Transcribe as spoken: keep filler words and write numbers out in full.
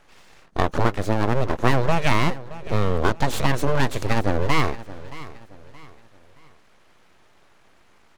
어, 그렇게 생각합니다. 그냥 우리가 음, 어떤 시간 승부할지 기다려야 되는데